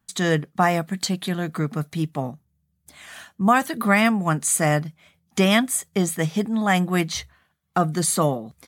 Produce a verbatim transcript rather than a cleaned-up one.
stood by a particular group of people. Martha Graham once said, "Dance is the hidden language of the soul."